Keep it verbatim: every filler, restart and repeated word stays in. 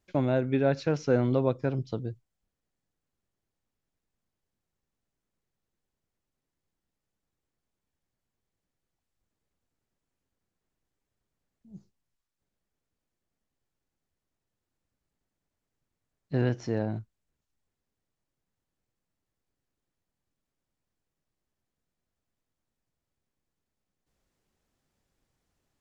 Eğer biri açarsa yanımda bakarım tabii. Evet ya.